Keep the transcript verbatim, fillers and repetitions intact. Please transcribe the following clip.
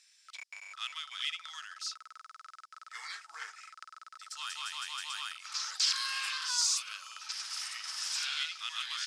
On my way. Waiting orders. Unit ready. Deploying. Deploying. Deploying. Waiting on my way.